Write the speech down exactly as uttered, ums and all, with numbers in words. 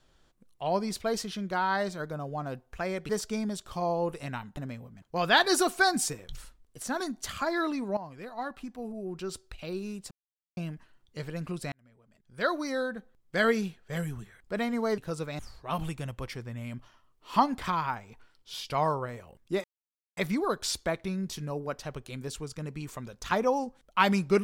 All these PlayStation guys are going to want to play it. This game is called and I'm anime women. Well, that is offensive. It's not entirely wrong. There are people who will just pay to play the game if it includes anime women. They're weird. Very, very weird. But anyway, because of I'm probably going to butcher the name, Honkai Star Rail. Yeah, if you were expecting to know what type of game this was going to be from the title, I mean, good